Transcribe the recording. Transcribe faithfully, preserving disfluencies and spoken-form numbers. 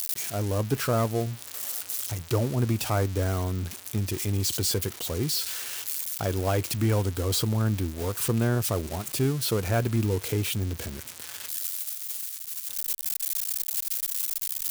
I love to travel. I don't want to be tied down into any specific place. I'd like to be able to go somewhere and do work from there if I want to, so it had to be location independent.